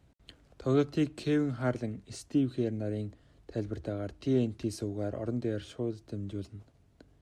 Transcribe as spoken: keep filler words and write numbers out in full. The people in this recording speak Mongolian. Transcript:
Тоглолтыг Кевин Харлан, Стив Кер нарын тайлбартайгаар Ти Эн Ти сувгаар орон даяар шууд дамжуулна.